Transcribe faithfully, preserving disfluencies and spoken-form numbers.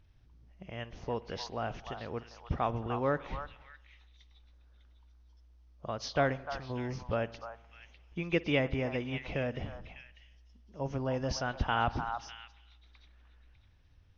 and float this left, and it would probably work. Well, it's starting to move, but you can get the idea that you could overlay this on top.